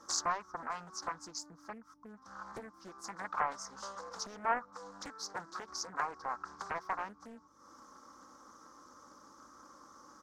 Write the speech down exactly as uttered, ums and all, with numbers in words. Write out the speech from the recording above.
zwei vom einundzwanzigsten fünften um vierzehn Uhr dreißig. Thema: Tipps und Tricks im Alltag. Referenten